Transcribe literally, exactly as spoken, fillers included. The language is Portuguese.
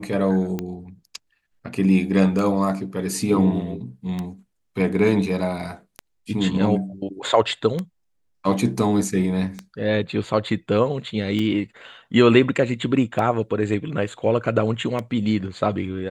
que era o aquele grandão lá que parecia O, um, um pé grande, era e tinha um tinha o, nome, o Saltitão, Altitão esse aí, né? é, tinha o Saltitão, tinha aí. E eu lembro que a gente brincava, por exemplo, na escola, cada um tinha um apelido, sabe?